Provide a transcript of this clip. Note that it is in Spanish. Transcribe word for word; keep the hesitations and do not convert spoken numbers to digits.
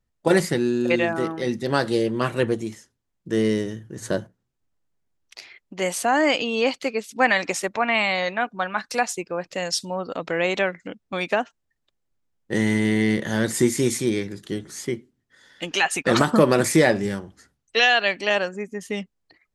¿Cuál es el, te- Pero el tema que más repetís de, de Sad? de Sade y este que es, bueno, el que se pone, ¿no? Como el más clásico, este Smooth Operator, ¿lo ubicás? Eh, a ver, sí, sí, sí, el que sí. El clásico. El más comercial, digamos. Claro, claro, sí, sí, sí.